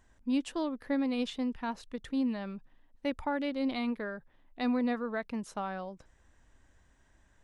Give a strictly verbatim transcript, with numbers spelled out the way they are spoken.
Mutual recrimination passed between them. They parted in anger and were never reconciled.